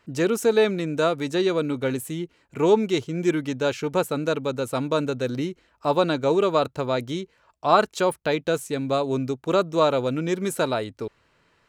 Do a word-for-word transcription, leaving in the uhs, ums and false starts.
ಜೆರುಸಲೇಂನಿಂದ ವಿಜಯವನ್ನು ಗಳಿಸಿ ರೋಮ್ಗೆ ಹಿಂದಿರುಗಿದ ಶುಭ ಸಂದರ್ಭದ ಸಂಬಂಧದಲ್ಲಿ ಅವನ ಗೌರವಾರ್ಥವಾಗಿ ಆರ್ಚ್ ಆಫ್ ಟೈಟಸ್ ಎಂಬ ಒಂದು ಪುರದ್ವಾರವನ್ನು ನಿರ್ಮಿಸಲಾಯಿತು.